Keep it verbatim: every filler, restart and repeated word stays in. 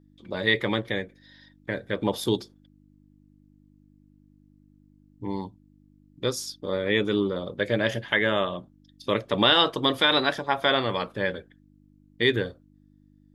لا هي كمان كانت كانت مبسوطة. مم. بس فهي دي ال... ده كان آخر حاجة اتفرجت. طب ما طب ما أنا فعلا آخر حاجة فعلا أنا بعتها لك. إيه ده؟